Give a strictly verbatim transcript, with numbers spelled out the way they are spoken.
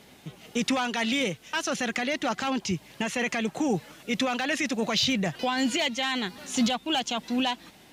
ituangalie hasa serikali yetu ya kaunti na serikali kuu ituangalie, sisi tuko kwa shida. Kuanzia jana sijakula chakula.